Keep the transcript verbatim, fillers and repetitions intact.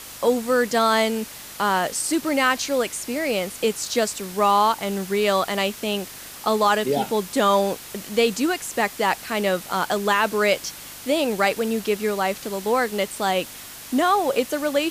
overdone uh, supernatural experience. It's just raw and real. And I think a lot of yeah. people don't, they do expect that kind of uh, elaborate thing right when you give your life to the Lord. And it's like, no, it's a relationship.